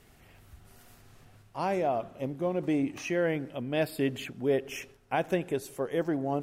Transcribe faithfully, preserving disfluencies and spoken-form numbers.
I uh, am going to be sharing a message which I think is for everyone